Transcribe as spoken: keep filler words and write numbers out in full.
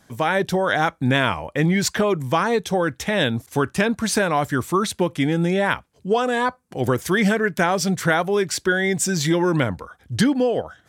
Viator app now and use code Viator ten for ten percent off your first booking in the app. One app, over three hundred thousand travel experiences you'll remember. Do more